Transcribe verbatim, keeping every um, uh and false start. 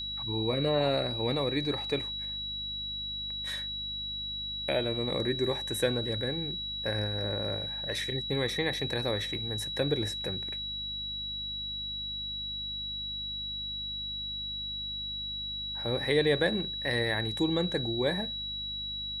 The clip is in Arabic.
هو انا هو انا اوريدي رحت لهم. فعلا انا اوريدي رحت سنه اليابان، آه ألفين واتنين وعشرين ألفين وتلاتة وعشرين من سبتمبر لسبتمبر. هو- هي اليابان، آه يعني طول ما انت جواها